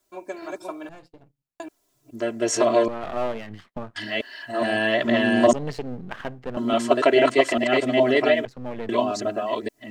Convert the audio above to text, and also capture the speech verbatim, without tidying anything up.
ممكن ما تخمنهاش يعني. بس هو اه يعني هو ما اظنش ان حد لما فكر يعرف فيها كان يعرف ان هو ولاد، بس هم ولاد